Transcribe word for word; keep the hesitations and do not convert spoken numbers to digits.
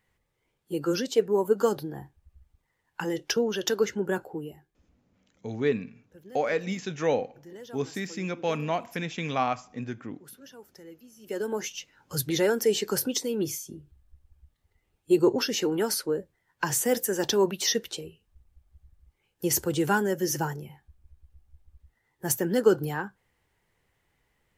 Jego życie było wygodne, ale czuł, że czegoś mu brakuje. A win, or at least a draw, will see Singapore not finishing last in the group. Usłyszał w telewizji wiadomość o zbliżającej się kosmicznej misji. Jego uszy się uniosły, a serce zaczęło bić szybciej. Niespodziewane wyzwanie. Następnego dnia